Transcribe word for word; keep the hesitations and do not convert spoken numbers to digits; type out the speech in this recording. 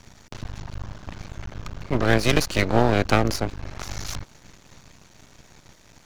Бразильские голые танцы.